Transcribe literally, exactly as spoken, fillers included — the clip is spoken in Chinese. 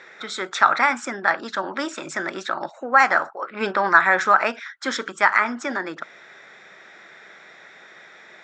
就是挑战性的一种危险性的一种户外的活运动呢，还是说哎就是比较安静的那种？